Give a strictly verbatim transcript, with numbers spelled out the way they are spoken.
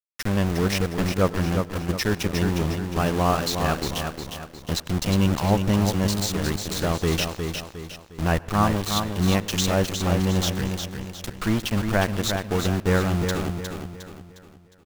and worship and government of the Church of England by law established, as containing all things necessary to salvation. And I promise, in the exercise of my ministry, to preach and practice according thereunto,